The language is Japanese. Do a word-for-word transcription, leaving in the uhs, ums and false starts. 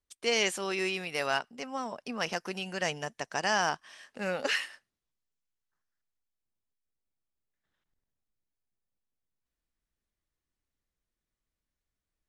来て、そういう意味では。で、も今ひゃくにんぐらいになったから、うん。